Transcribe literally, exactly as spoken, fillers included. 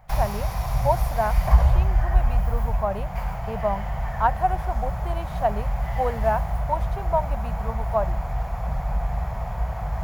সালে হোসরা সিংভূমে বিদ্রোহ করে এবং আঠারোশো বত্রিশ সালে কোলরা পশ্চিমবঙ্গে বিদ্রোহ করে।